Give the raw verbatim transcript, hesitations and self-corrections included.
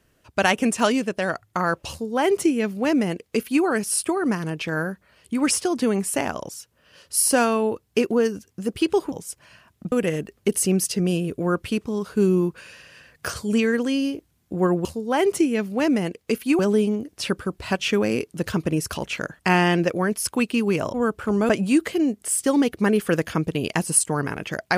But I can tell you that there are plenty of women. If you were a store manager, you were still doing sales. So it was the people who voted, it seems to me, were people who clearly were plenty of women, if you were willing to perpetuate the company's culture and that weren't squeaky wheel or promote, but you can still make money for the company as a store manager. I